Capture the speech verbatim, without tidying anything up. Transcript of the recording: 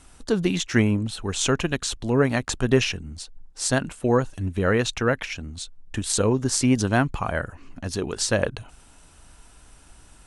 Both of these dreams were certain exploring expeditions sent forth in various directions to sow the seeds of empire, as it was said.